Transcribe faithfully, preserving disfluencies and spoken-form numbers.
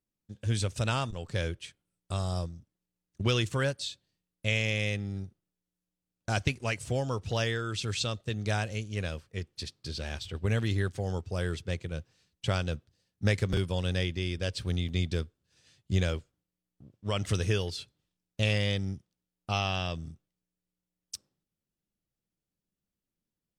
who's a phenomenal coach, um, Willie Fritz, and I think like former players or something got, you know, it just disaster. Whenever you hear former players making a, trying to make a move on an A D, that's when you need to, you know, run for the hills. And, um,